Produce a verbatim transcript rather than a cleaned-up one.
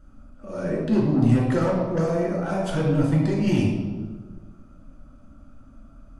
I didn't hiccup. I, I've had nothing to eat.